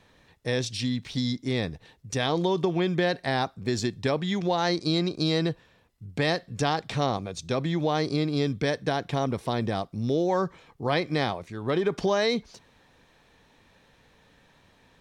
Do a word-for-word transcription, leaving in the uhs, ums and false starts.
S G P N. Download the WynnBET app. Visit W Y N N bet dot com. That's W Y N N bet dot com to find out more right now. If you're ready to play,